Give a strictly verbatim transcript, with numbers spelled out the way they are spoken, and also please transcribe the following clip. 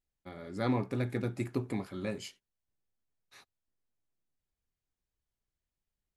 آه، زي ما قلت لك كده التيك توك ما خلاش.